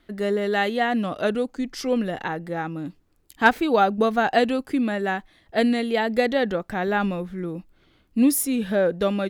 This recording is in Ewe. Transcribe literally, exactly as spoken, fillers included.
Gelela ya nɔ eɖokui trom le agea me. Hafi wòagbɔ va eɖokui me la, enelia ge ɖe ɖɔka la me ʋlo. Nu si he dɔme